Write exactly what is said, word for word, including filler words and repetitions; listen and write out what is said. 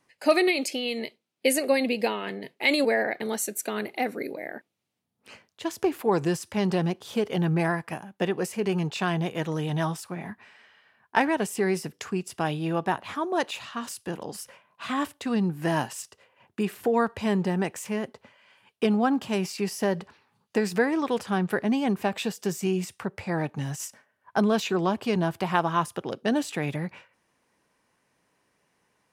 COVID nineteen isn't going to be gone anywhere unless it's gone everywhere. Just before this pandemic hit in America, but it was hitting in China, Italy, and elsewhere, I read a series of tweets by you about how much hospitals have to invest before pandemics hit. In one case, you said, there's very little time for any infectious disease preparedness unless you're lucky enough to have a hospital administrator